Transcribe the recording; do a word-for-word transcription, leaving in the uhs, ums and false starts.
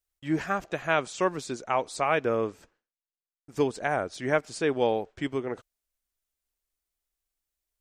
you have to have services outside of those ads. So you have to say, well, people are going to